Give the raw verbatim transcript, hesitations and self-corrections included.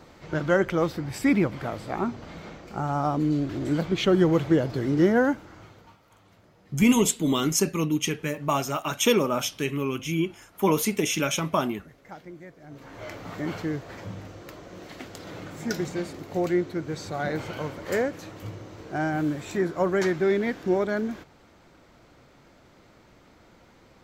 We're very close to the city of Gaza. Um, let me show you what we are doing here. Vinul spumant se produce pe baza acelorași tehnologii folosite și la șampanie. Cutting it and into few pieces according to the size of it, and she's already doing it more than